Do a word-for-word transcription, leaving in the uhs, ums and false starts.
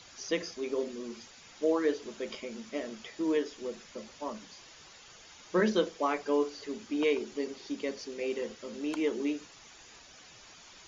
six legal moves, four is with the king, and two is with the pawns. First, if black goes to b eight, then he gets mated immediately.